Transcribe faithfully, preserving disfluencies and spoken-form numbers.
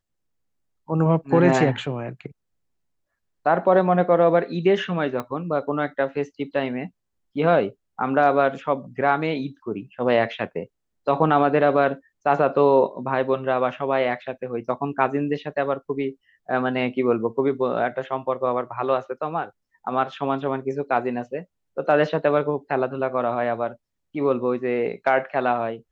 অনুভব করেছি হ্যাঁ, এক সময় আর কি। তারপরে মনে করো আবার ঈদের সময় যখন বা কোনো একটা ফেস্টিভ টাইমে কি হয়, আমরা আবার সব গ্রামে ঈদ করি সবাই একসাথে। তখন আমাদের আবার চাচাতো ভাই বোনরা আবার সবাই একসাথে হই, তখন কাজিনদের সাথে আবার খুবই আহ, মানে কি বলবো, খুবই ব- একটা সম্পর্ক আবার ভালো আছে তো আমার। আমার সমান সমান কিছু কাজিন আছে, তো তাদের সাথে আবার খুব খেলাধুলা করা হয়, আবার কি বলবো ওই যে কার্ড খেলা হয়।